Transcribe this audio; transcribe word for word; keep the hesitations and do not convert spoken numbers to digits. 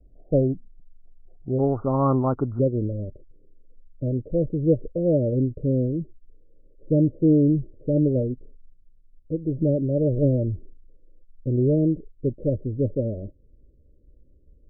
fate rolls on like a juggernaut and crushes us all in turn, some soon, some late. It does not matter when. In the end, it crushes us all.